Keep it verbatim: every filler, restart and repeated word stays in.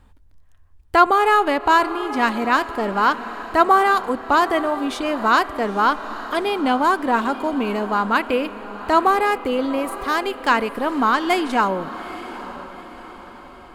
તમારા વેપારની જાહેરાત કરવા, તમારા ઉત્પાદનો વિશે વાત કરવા અને નવા ગ્રાહકો મેળવવા માટે તમારા તેલને સ્થાનિક કાર્યક્રમમાં લઈ જાઓ.